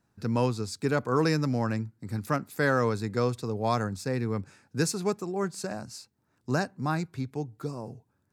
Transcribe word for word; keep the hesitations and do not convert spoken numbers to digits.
to Moses, "Get up early in the morning and confront Pharaoh as he goes to the water and say to him, 'This is what the Lord says, let my people go,